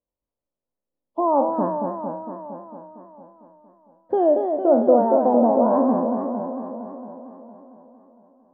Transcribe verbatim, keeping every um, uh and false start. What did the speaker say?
ชอบค่ะคือส่วนตัวตรงมองว่าอาหาร